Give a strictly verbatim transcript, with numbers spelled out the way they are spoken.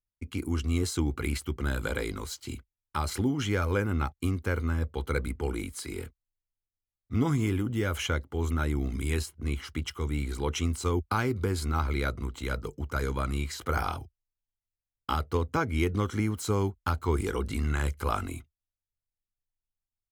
už nie sú prístupné verejnosti a slúžia len na interné potreby polície. Mnohí ľudia však poznajú miestnych špičkových zločincov aj bez nahliadnutia do utajovaných správ. A to tak jednotlivcov, ako i rodinné klany.